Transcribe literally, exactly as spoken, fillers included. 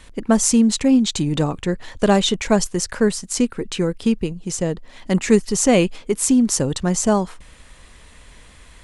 "It must seem strange to you, Doctor, that I should trust this cursed secret to your keeping," he said, "and truth to say, it seemed so to myself."